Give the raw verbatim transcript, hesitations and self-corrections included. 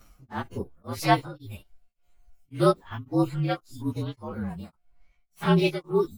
나토, 러시아 협의회, 유럽 안보 협력 기구 등을 거론하며 상대적으로